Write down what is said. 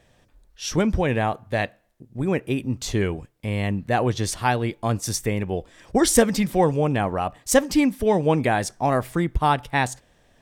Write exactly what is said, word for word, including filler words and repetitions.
Schwinn pointed out that we went eight and two, and that was just highly unsustainable. We're seventeen four and one now, Rob. seventeen four and one, guys, on our free podcast.